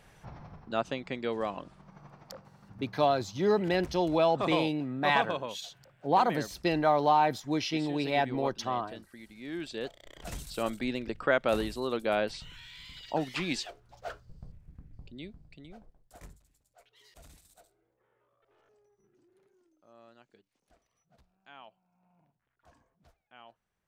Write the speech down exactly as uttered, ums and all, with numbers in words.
Nothing can go wrong. Because your mental well-being oh. matters. Oh. A lot Come of here. us spend our lives wishing we had more time. For you to use it, so I'm beating the crap out of these little guys. Oh, jeez. Can you? Can you? Uh, not good. Ow. Ow.